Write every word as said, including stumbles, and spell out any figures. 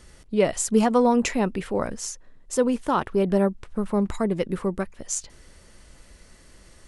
Yes, we have a long tramp before us, so we thought we had better perform part of it before breakfast.